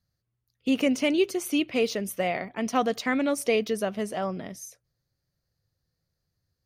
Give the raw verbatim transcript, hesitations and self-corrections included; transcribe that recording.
He continued to see patients there until the terminal stages of his illness.